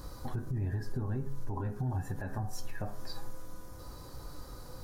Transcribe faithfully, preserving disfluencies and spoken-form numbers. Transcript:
Entretenu et restauré pour répondre à cette attente si forte.